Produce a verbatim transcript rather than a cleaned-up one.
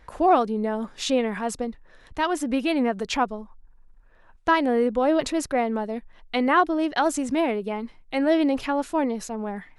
Quarreled, you know, she and her husband. That was the beginning of the trouble. Finally, the boy went to his grandmother, and now believe Elsie's married again, and living in California somewhere.